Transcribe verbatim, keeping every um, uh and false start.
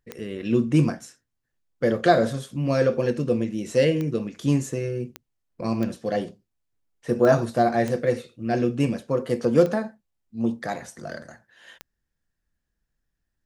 eh, Luz Dimas. Pero claro, eso es un modelo, ponle tú, dos mil dieciséis, dos mil quince, más o menos por ahí. Se puede ajustar a ese precio, una Luz Dimas, porque Toyota, muy caras, la verdad.